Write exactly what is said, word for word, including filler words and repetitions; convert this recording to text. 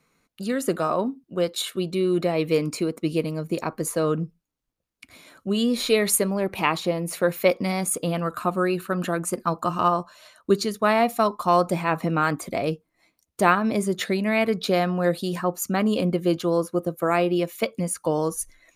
years ago, which we do dive into at the beginning of the episode, we share similar passions for fitness and recovery from drugs and alcohol, which is why I felt called to have him on today. Dom is a trainer at a gym where he helps many individuals with a variety of fitness goals,